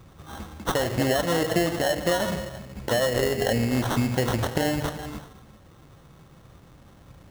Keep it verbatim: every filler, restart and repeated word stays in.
So if you want to record that one, go ahead and use Future sixteen.